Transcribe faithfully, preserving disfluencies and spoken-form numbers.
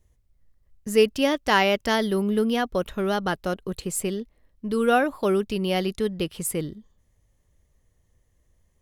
যেতিয়া তাই এটা লুংলুঙীয়া পথৰুৱা বাটত উঠিছিল দূৰৰ সৰু তিনিআলিটোত দেখিছিল